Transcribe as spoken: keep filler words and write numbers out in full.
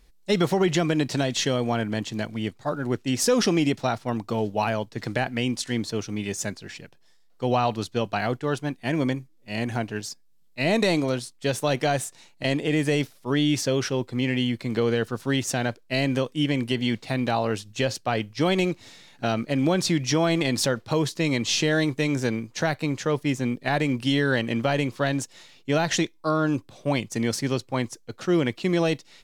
Hey, before we jump into tonight's show, I wanted to mention that we have partnered with the social media platform Go Wild to combat mainstream social media censorship. Go Wild was built by outdoorsmen and women and hunters and anglers just like us, and it is a free social community. You can go there for free, sign up, and they'll even give you ten dollars just by joining. Um, and once you join and start posting and sharing things and tracking trophies and adding gear and inviting friends, you'll actually earn points, and you'll see those points accrue and accumulate.